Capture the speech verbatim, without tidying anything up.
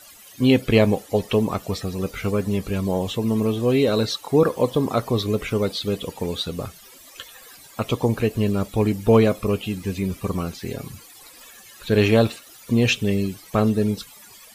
nie priamo o tom, ako sa zlepšovať, nie priamo o osobnom rozvoji, ale skôr o tom, ako zlepšovať svet okolo seba. A to konkrétne na poli boja proti dezinformáciám, ktoré žiaľ v dnešnej pandemickej